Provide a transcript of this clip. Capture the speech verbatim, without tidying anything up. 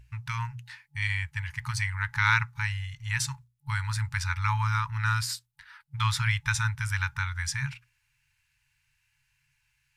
eh, tener que conseguir una carpa y, y eso. Podemos empezar la boda unas dos horitas antes del atardecer.